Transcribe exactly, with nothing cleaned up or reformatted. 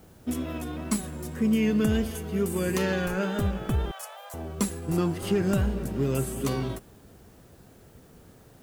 к ненастью моря, но вчера было сон.